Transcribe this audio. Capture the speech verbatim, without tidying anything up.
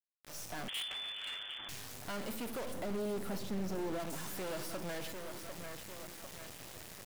Um, if you've got any questions or um, feel a submerged, feel a submerged, feel a submerged.